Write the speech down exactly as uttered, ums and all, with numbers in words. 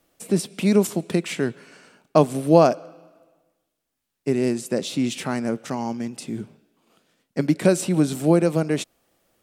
It's this beautiful picture of what it is that she's trying to draw him into. And because he was void of understanding,